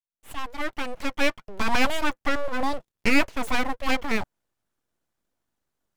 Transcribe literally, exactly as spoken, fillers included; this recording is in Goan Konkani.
सदरा पंथकात दलाली रक्कम म्हणून आठ हजार रुपया भर.